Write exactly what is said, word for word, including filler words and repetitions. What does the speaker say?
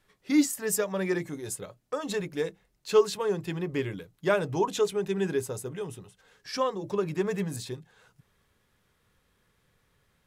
Hiç stres yapmana gerek yok Esra. Öncelikle çalışma yöntemini belirle. Yani doğru çalışma yöntemi nedir esasında biliyor musunuz? Şu anda okula gidemediğimiz için